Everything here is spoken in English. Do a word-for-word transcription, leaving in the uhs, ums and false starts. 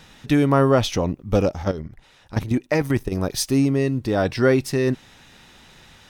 do in my restaurant, but at home. I can do everything like steaming, dehydrating,